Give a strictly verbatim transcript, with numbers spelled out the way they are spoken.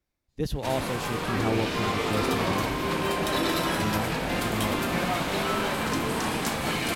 This will also show you how well playing the first time.